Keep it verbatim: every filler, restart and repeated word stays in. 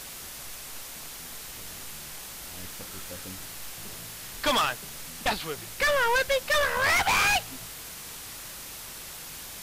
Come on! Yes, Whippy! Come on, Whippy! Come on, Whippy!